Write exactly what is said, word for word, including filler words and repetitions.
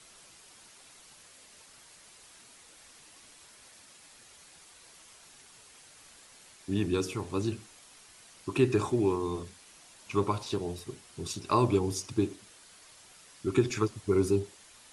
Oui, bien sûr, vas-y. Ok, Tejo, euh, tu vas partir en, en site A ou bien en site B. Lequel tu vas sécuriser?